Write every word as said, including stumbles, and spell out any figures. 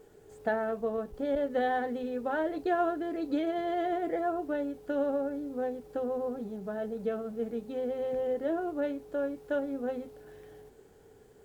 Stavo tėvelį valgiau ir gėriau, vaitoj, vaitoj, valgiau ir gėriau, vaitoj, toj, vaitoj.